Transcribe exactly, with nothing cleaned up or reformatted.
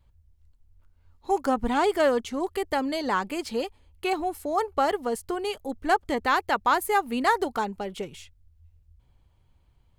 હું ગભરાઈ ગયો છું કે તમને લાગે છે કે હું ફોન પર વસ્તુની ઉપલબ્ધતા તપાસ્યા વિના દુકાન પર જઈશ.